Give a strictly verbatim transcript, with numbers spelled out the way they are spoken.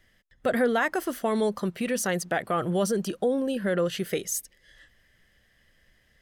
But her lack of a formal computer science background wasn't the only hurdle she faced.